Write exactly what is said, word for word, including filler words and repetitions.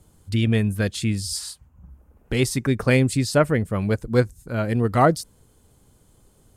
demons that she's basically claims she's suffering from with with uh, in regards